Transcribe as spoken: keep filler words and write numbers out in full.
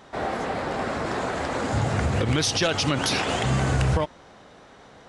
A misjudgment from